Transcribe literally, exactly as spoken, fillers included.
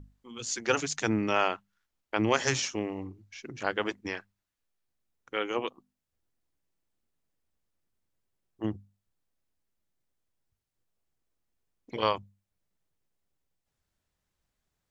بس الجرافيكس كان كان وحش ومش مش عجبتني يعني. كان عجب- مم. اه.